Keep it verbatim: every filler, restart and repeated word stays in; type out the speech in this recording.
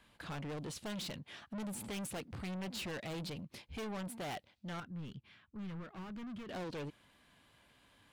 mitochondrial dysfunction. I mean, it's things like premature aging. Who wants that? Not me. You know, we're all going to get older.